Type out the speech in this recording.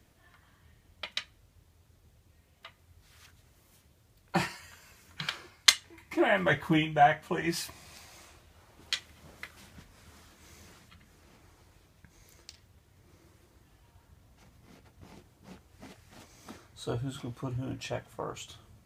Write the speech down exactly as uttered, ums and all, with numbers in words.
Can I have my queen back, please? So who's going to put who in check first?